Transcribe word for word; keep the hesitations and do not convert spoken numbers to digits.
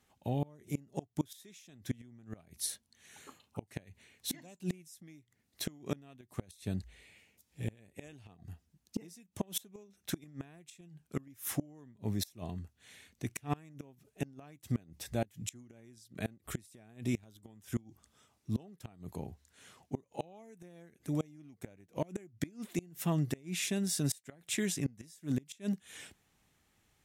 are in opposition to human rights. Okay, so yes. That leads me to another question. Uh, Elham, yes. Is it possible to imagine a reform of Islam, the kind of enlightenment that Judaism and Christianity has gone through long time ago? Or are there, the way you look at it, are there built-in foundations and structures in this religion